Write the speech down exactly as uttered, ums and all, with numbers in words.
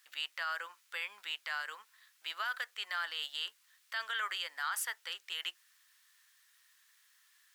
வீட்டாரும் பெண் வீட்டாரும் விவாகத்தினாலேயே தங்களுடைய நாசத்தை தேடி